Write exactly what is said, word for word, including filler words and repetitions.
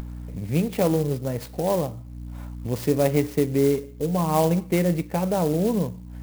vinte alunos na escola, você vai receber uma aula inteira de cada aluno